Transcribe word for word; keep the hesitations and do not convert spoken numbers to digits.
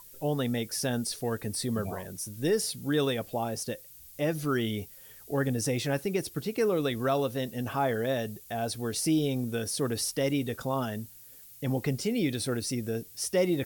only makes sense for consumer yeah. brands. This really applies to every organization. I think it's particularly relevant in higher ed as we're seeing the sort of steady decline, and we'll continue to sort of see the steady